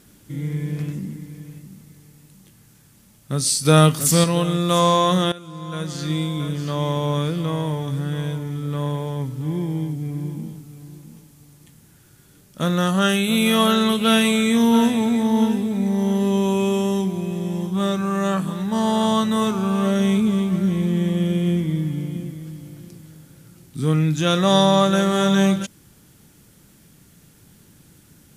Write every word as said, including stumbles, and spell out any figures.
استغفر الله الذي لا اله الا هو الحي القيوم الرحمن الرحيم ذو الجلال والإكرام